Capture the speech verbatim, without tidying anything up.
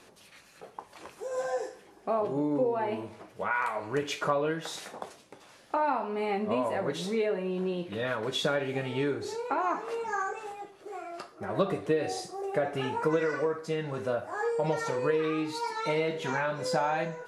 Oh Ooh, boy. Wow, rich colors. Oh man, these oh, are which, really unique. Yeah, which side are you going to use? Oh. Now look at this. Got the glitter worked in with a, almost a raised edge around the side.